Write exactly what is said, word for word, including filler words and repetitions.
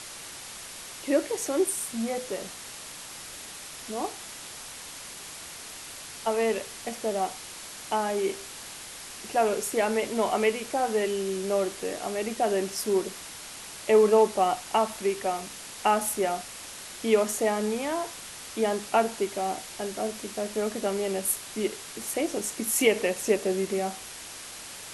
Creo que son siete, ¿no? A ver, espera. Hay, claro, sí, Ame- no, América del Norte, América del Sur, Europa, África, Asia y Oceanía y Antártica. Antártica creo que también es die- seis o s- siete, siete diría.